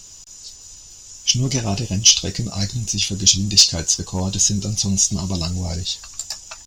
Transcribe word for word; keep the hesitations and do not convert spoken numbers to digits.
Schnurgerade Rennstrecken eignen sich für Geschwindigkeitsrekorde, sind ansonsten aber langweilig.